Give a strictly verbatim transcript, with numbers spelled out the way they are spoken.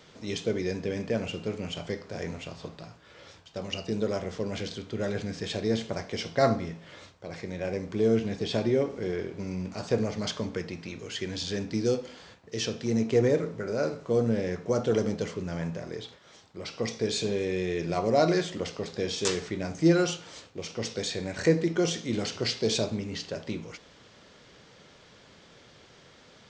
Y esto evidentemente a nosotros nos afecta y nos azota. Estamos haciendo las reformas estructurales necesarias para que eso cambie. Para generar empleo es necesario eh, hacernos más competitivos y en ese sentido eso tiene que ver, ¿verdad?, con eh, cuatro elementos fundamentales. Los costes eh, laborales, los costes eh, financieros, los costes energéticos y los costes administrativos.